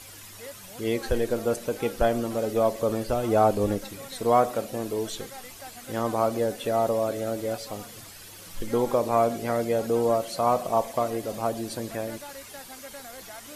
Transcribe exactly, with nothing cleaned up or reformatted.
ये एक से लेकर दस तक के प्राइम नंबर है जो आपको हमेशा याद होने चाहिए। शुरुआत करते हैं दो से। यहाँ भाग गया चार बार, यहाँ गया सात, फिर दो का भाग यहाँ गया दो बार, सात आपका एक अभाज्य संख्या है।